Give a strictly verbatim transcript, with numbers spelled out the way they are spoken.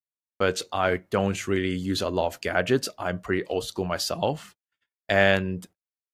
but I don't really use a lot of gadgets. I'm pretty old school myself. And